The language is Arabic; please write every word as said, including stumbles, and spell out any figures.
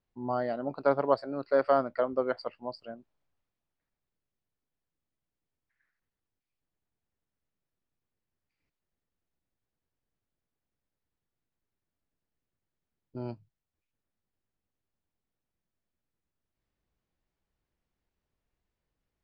ما يعني ممكن تلات أربع سنين وتلاقي فعلا الكلام ده بيحصل في مصر يعني. مم.